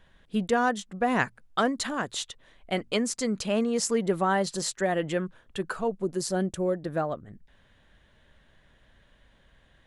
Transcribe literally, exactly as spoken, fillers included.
He dodged back, untouched, and instantaneously devised a stratagem to cope with this untoward development.